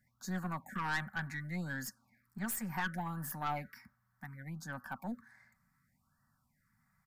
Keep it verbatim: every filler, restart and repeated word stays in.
juvenile crime under news, you'll see headlines like, let me read you a couple.